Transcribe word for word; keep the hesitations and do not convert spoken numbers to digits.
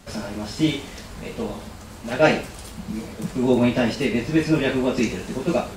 たくさんありますし、えっと、長い複合語に対して別々の略語がついているということが